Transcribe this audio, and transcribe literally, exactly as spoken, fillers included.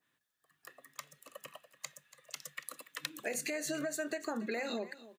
Es que eso es bastante complejo.